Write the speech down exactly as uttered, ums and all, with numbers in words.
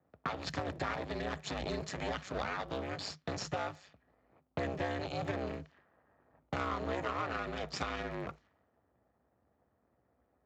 I was kind of diving actually into the actual albums and stuff. And then even um, later on on that time,